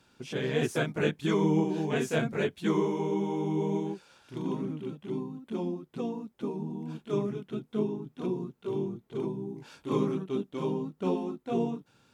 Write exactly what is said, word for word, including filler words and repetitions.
c'è sempre più e sempre più. Tu, tu, tu, tu, tu, tu, tu, tu, tu, tu, tu, tu, tu, tu, tu, tu, tu, tu.